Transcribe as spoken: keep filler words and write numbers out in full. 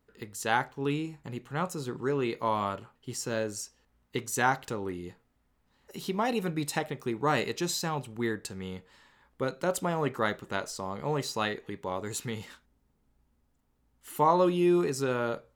exactly, and he pronounces it really odd. He says exactly. He might even be technically right. It just sounds weird to me. But that's my only gripe with that song. Only slightly bothers me. Follow You is a